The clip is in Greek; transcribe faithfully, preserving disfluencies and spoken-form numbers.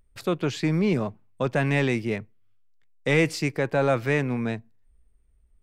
αυτό το σημείο όταν έλεγε «Έτσι καταλαβαίνουμε